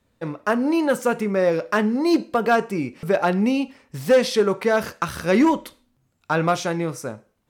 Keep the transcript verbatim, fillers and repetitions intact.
אני נסעתי מהר, אני פגעתי, ואני זה שלוקח אחריות על מה שאני עושה.